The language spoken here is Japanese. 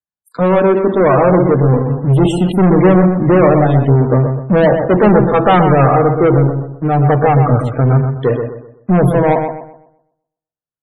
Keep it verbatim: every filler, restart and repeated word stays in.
変わることはあるけど、実質無限ではないというか、もうほとんどパターンがある程度何パターンかしかなくて、もうその、